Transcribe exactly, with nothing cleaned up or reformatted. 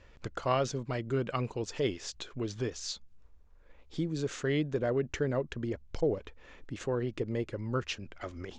The cause of my good uncle's haste was this. He was afraid that I would turn out to be a poet before he could make a merchant of me.